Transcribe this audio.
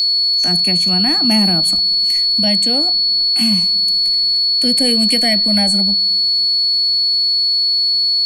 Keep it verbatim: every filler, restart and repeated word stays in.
तथ क्या वन मेहराब सो बचो तुम थो किताब को नजर